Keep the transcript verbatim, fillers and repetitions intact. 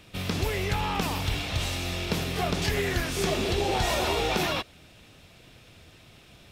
We are the Gears of War!